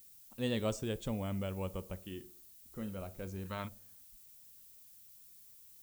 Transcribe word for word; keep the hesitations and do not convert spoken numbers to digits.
A lényeg az, hogy egy csomó ember volt ott, aki könyvel a kezében,